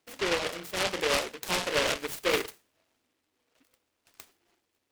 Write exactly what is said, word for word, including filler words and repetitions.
school in Salvador, the capital of the state.